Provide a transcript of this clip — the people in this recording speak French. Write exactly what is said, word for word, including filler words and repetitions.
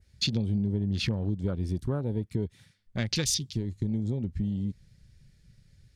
ici dans une nouvelle émission En route vers les étoiles avec euh, un classique que nous faisons depuis